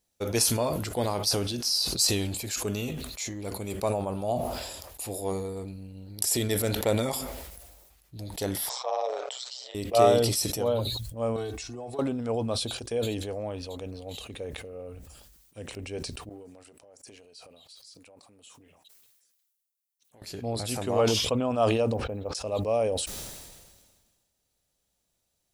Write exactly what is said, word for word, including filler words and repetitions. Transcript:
Besma, du coup en Arabie Saoudite, c'est une fille que je connais, tu la connais pas normalement. Pour, euh, c'est une event planner, donc elle fera euh, tout ce qui est Bah, cake, euh, c'est- et cetera. ouais, ouais, ouais, tu lui envoies le numéro de ma secrétaire et ils verront et ils organiseront le truc avec, euh, avec le jet et tout. Moi, je vais pas rester gérer ça là. Ça, c'est déjà en train de me saouler là. Ok, Bon, on se bah dit ça que ouais, le marche. premier on a Riyad, on fait l'anniversaire là-bas et ensuite